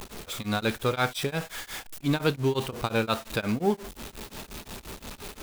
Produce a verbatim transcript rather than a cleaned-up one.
właśnie na lektoracie i nawet było to parę lat temu.